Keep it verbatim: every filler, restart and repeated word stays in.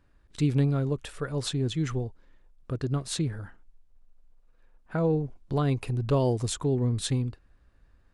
That evening I looked for Elsie as usual, but did not see her. How blank and dull the schoolroom seemed.